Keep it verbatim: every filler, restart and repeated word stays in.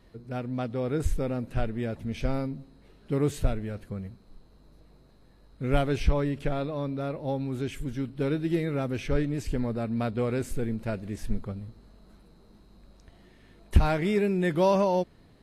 در مدارس دارن تربیت میشن درست تربیت کنیم. روش هایی که الان در آموزش وجود داره دیگه این روش هایی نیست که ما در مدارس داریم تدریس میکنیم. تغییر نگاه